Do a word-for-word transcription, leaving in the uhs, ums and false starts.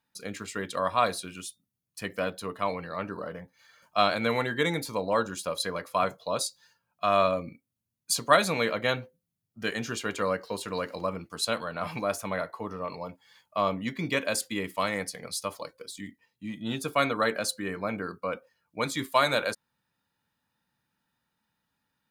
interest rates are high. So just take that into account when you're underwriting. Uh, and then when you're getting into the larger stuff, say like five plus, um, surprisingly, again, the interest rates are like closer to like eleven percent right now. Last time I got quoted on one, um, you can get S B A financing and stuff like this. You, you, you need to find the right S B A lender, but once you find that